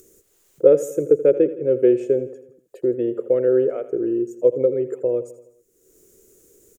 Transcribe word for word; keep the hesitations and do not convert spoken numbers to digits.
Thus, sympathetic innervation to the coronary arteries ultimately caused